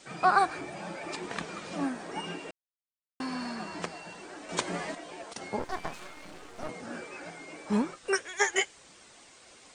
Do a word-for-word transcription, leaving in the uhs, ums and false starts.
아, 어?